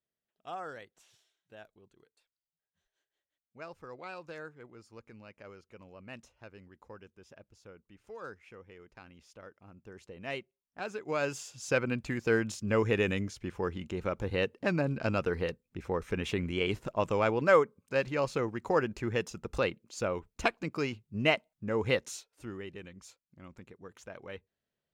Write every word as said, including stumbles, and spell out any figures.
All right. That will do it. Well, for a while there, it was looking like I was going to lament having recorded this episode before Shohei Ohtani's start on Thursday night. As it was, seven and two-thirds no-hit innings before he gave up a hit, and then another hit before finishing the eighth, although I will note that he also recorded two hits at the plate, so technically net no hits through eight innings. I don't think it works that way.